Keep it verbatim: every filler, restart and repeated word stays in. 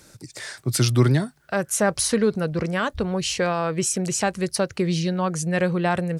Ну це ж дурня? Це абсолютно дурня, тому що вісімдесят відсотків жінок з нерегулярним